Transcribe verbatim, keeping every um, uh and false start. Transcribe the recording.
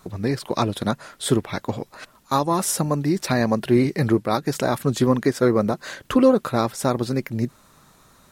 भन्दै यसको आलोचना सुरु भएको हो। आवास सम्बन्धी छाया मन्त्री एन्ड्रु ब्राक यसलाई आफ्नो जीवनकै सबैभन्दा ठूलो र खराब सार्वजनिक नीति